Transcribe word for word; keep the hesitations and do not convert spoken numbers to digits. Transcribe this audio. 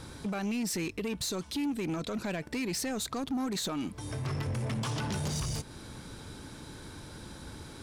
Μπανίζει ρυψοκίνδυνο, τον χαρακτήρισε ο Σκοτ Μόρισον.